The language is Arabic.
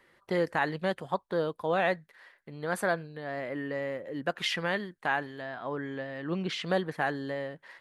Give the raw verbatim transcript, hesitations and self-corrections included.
تعليمات وحط قواعد ان مثلا ال- الباك الشمال بتاع ال او ال- الوينج الشمال بتاع ال-